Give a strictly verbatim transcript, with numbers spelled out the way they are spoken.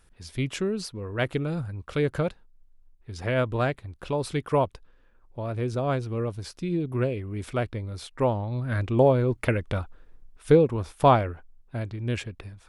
His features were regular and clear-cut, his hair black and closely cropped, while his eyes were of a steel gray, reflecting a strong and loyal character, filled with fire and initiative.